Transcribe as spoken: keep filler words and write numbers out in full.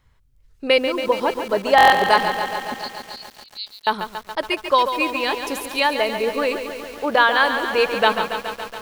ਮੈਨੂੰ ਬਹੁਤ ਵਧੀਆ ਲੱਗਦਾ ਹੈ ਅਤੇ ਕੌਫੀ ਦੀਆਂ ਚੁਸਕੀਆਂ ਲੈਂਦੇ ਹੋਏ ਉਡਾਣਾਂ ਨੂੰ ਦੇਖਦਾ ਹਾਂ।